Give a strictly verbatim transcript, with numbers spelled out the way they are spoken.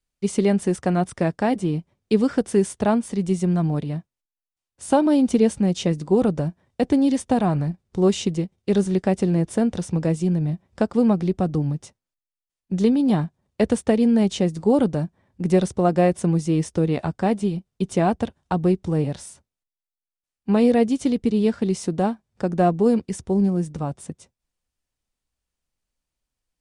переселенцы из канадской Акадии и выходцы из стран Средиземноморья. Самая интересная часть города – это не рестораны, площади и развлекательные центры с магазинами, как вы могли подумать. Для меня это старинная часть города, где располагается музей истории Акадии и театр Abbey Players. Мои родители переехали сюда, когда обоим исполнилось двадцать.